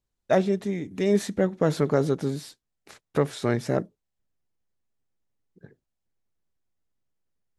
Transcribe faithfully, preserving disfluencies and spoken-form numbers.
a gente tem essa preocupação com as outras profissões, sabe?